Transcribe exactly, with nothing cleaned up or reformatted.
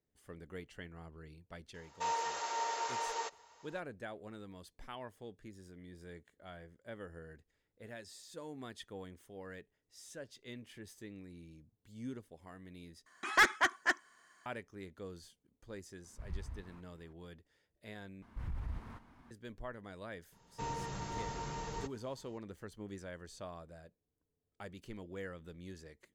from The Great Train Robbery by Jerry Goldsmith. It's without a doubt one of the most powerful pieces of music I've ever heard. It has so much going for it, such interestingly beautiful harmonies. Melodically, it goes places I just didn't know they would, and it's been part of my life since a kid. It was also one of the first movies I ever saw that I became aware of the music